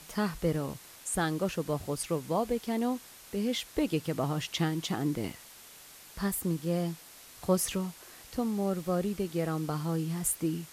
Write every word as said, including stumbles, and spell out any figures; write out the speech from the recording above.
ته برو سنگاشو با خسرو وا بکن و بهش بگه که باهاش چند چنده. پس میگه خسرو تو مروارید گرانبهایی هستی،